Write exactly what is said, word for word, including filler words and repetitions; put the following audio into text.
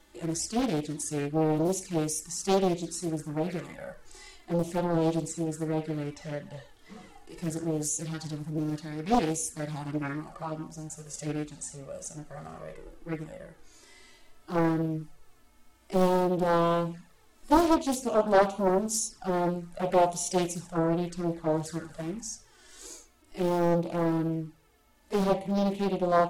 at a state agency, where in this case the state agency was the regulator and the federal agency was the regulated, because it was it had to do with a military base that had environmental problems, and so the state agency was an environmental regu- regulator. Um, and uh, they had just locked horns um, about the state's authority to recall certain things. And um, they had communicated a lot